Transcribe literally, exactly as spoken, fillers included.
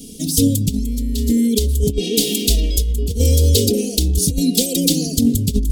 I'm so beautiful.